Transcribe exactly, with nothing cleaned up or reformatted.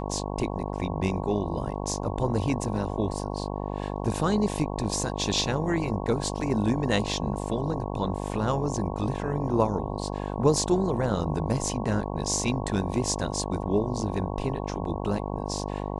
lights, technically Bengal lights, upon the heads of our horses. The fine effect of such a showery and ghostly illumination falling upon flowers and glittering laurels, whilst all around the massy darkness seemed to invest us with walls of impenetrable blackness,